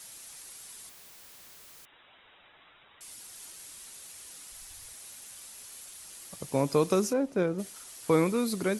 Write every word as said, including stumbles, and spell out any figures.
Com toda certeza. Foi um dos grandes